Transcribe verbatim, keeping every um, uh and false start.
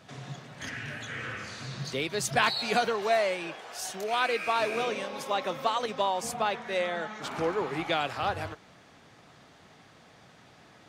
Davis back the other way, swatted by Williams like a volleyball spike there. This quarter where he got hot.